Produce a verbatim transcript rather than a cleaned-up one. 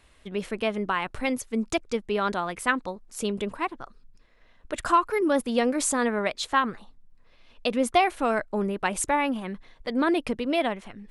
To be forgiven by a prince vindictive beyond all example seemed incredible. But Cochrane was the younger son of a rich family. It was therefore only by sparing him that money could be made out of him,